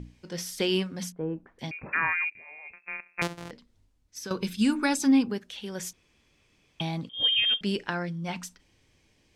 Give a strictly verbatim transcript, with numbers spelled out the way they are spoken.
the same mistakes. And so if you resonate with Kayla and be our next